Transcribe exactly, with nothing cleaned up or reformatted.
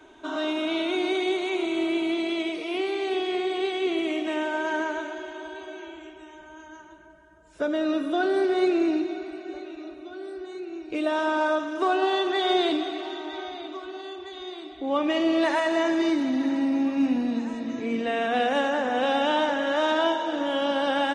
فمن ظلم إلى ظلم ومن ألم إلى